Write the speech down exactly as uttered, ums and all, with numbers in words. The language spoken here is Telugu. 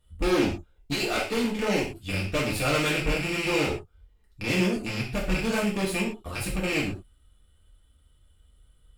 ఈ అత్త ఇంట్లో ఎంత విశాలమైన పరిధి ఉందో, నేను ఇంత పెద్దదాని కోసం ఆశపడలేదు.